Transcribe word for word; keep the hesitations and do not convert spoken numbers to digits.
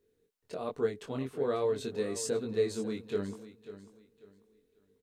to operate twenty-four hours a day, seven days a week during